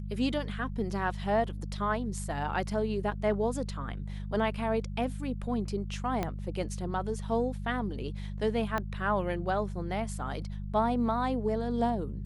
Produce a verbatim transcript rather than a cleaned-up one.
If you don't happen to have heard of the time, sir, I tell you that there was a time when I carried every point in triumph against her mother's whole family, though they had power and wealth on their side, by my will alone.